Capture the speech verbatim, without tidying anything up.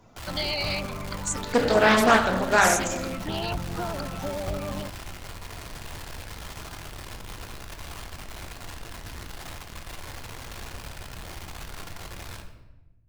Которая матом ругается.